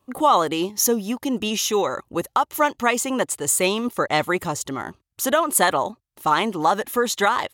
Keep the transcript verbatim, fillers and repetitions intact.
Quality, so you can be sure, with upfront pricing that's the same for every customer. So don't settle. Find love at first drive